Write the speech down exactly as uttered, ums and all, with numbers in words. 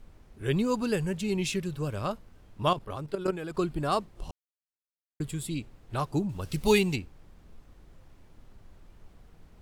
Renewable energy initiative ద్వారా మా ప్రాంతంలో నెలకొల్పిన భారీ చూసి నాకు మతిపోయింది.